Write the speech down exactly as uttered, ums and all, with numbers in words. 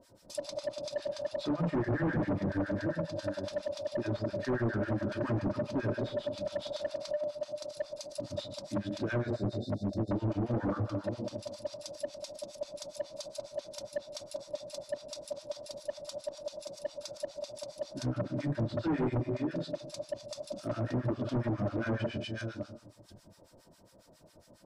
So what you're hearing here is the period of the twenty cliffs. These depths a little more. Uh, you can see it's uh, here was talking about nitrogen.